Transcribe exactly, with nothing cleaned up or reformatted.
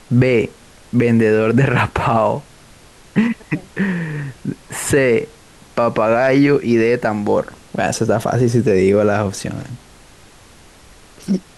B, vendedor de rapao. C, papagayo y D, tambor. Bueno, eso está fácil si te digo las opciones.